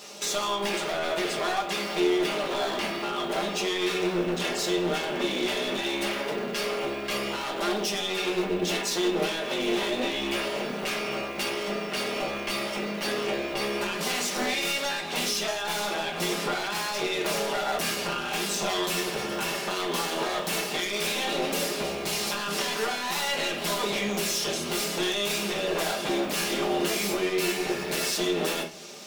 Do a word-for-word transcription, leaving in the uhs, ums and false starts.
Songs that it's hard to keep alone. I won't change, it's in my D N A. I won't change, it's in my D N A. I can scream, I can shout, I can cry it all out. I'm song, I found my love again. I'm not writing for you, it's just the thing that I do. The only way it's in my